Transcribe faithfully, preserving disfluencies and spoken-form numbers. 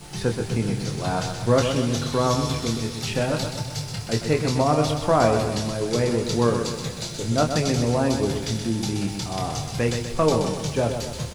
says the phoenix at last, brushing the crumbs from its chest. I take a modest pride in my way with words, but nothing in the language can do the uh, fake poems justice.